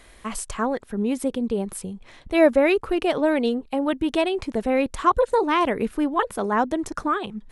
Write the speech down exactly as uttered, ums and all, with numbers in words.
Has talent for music and dancing. They are very quick at learning and would be getting to the very top of the ladder if we once allowed them to climb.